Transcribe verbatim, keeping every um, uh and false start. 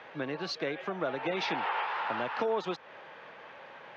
minute escape from relegation, and their cause was